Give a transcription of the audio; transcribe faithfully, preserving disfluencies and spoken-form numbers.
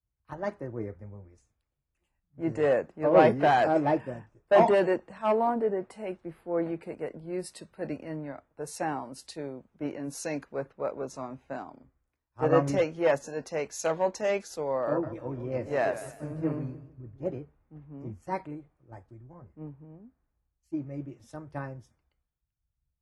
I like the way of the movies. You yeah. did. You oh, like yeah, that. I like that. But oh. did it? How long did it take before you could get used to putting in your the sounds to be in sync with what was on film? Did it take? Yes. Did it take several takes or? Oh, oh yes. Yes. Until mm-hmm. we would get it mm-hmm. exactly like we wanted. Mm-hmm. See, maybe sometimes